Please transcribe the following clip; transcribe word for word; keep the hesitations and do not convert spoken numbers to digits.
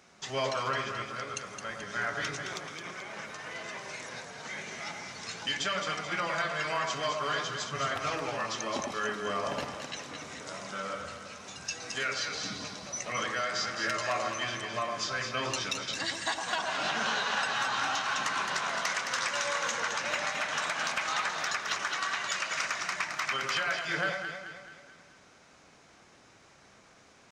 Well, arrangement, thank you, Mappy. You chose him. We don't have any Lawrence Welk arrangements, but I know Lawrence Welk very well. And, uh, yes, one of the guys said we had a lot of music with a lot of the same notes in it. But Jack, you have to...